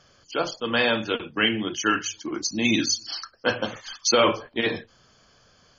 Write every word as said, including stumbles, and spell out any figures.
just the man to bring the church to its knees. So, it,